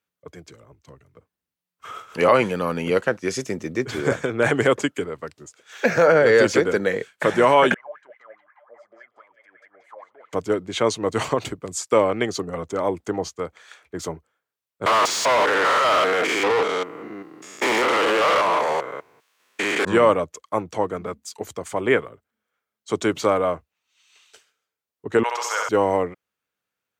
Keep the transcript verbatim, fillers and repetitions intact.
att inte göra antagande. Jag har ingen aning. Jag, kan inte, jag sitter inte i ditt huvud. Nej, men jag tycker det faktiskt. Jag, jag tycker inte nej. För att jag har... För att jag, det känns som att jag har typ en störning som gör att jag alltid måste liksom... gör att antagandet ofta fallerar. Så typ så här... Okej, låt oss säga att jag har